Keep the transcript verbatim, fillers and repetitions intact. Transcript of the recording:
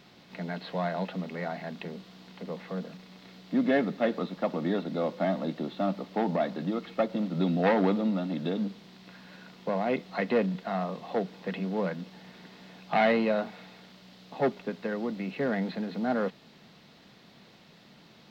And that's why, ultimately, I had to, to go further. You gave the papers a couple of years ago, apparently, to Senator Fulbright. Did you expect him to do more with them than he did? Well, I, I did uh, hope that he would. I uh, hoped that there would be hearings, and as a matter of